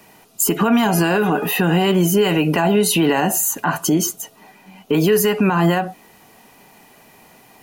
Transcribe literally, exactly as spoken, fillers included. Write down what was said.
Ses premières œuvres furent réalisées avec Darius Vilas, artiste, et Josep Maria